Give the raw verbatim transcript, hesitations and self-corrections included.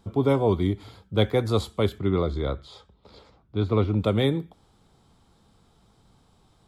poder gaudir d'aquests espais privilegiats. Des de l'Ajuntament